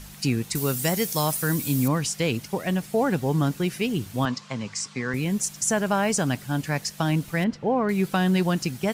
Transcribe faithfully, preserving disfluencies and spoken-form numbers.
you to a vetted law firm in your state for an affordable monthly fee. Want an experienced set of eyes on a contract's fine print, or you finally want to get